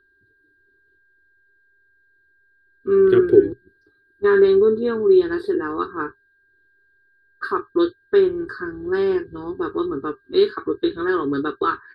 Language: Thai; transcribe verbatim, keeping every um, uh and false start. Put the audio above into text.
อืครับผมมงานเลี้ยงรุ่นที่โรงเรียนแล้วเสร็จแล้วอะค่ะขับรถเป็นครั้งแรกเนาะแบบว่าเหมือนแบบไม่ได้ขับรถเป็นครั้งแรกหรอกเหมือนแบบว่า